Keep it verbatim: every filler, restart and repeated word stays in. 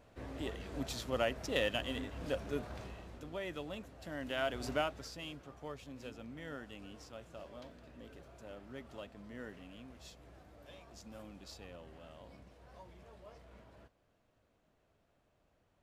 Yeah, which is what I did. And it, the, the, the way the length turned out, it was about the same proportions as a mirror dinghy, so I thought, well, I could make it uh, rigged like a mirror dinghy, which is known to sail well.